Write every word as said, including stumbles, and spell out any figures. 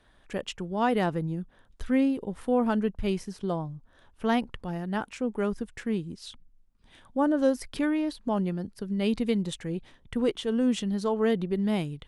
stretched a wide avenue, three or four hundred paces long, flanked by a natural growth of trees. One of those curious monuments of native industry to which allusion has already been made.